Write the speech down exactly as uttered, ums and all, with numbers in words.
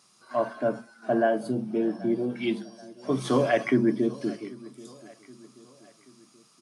of the Palazzo Belvedere is also attributed to him.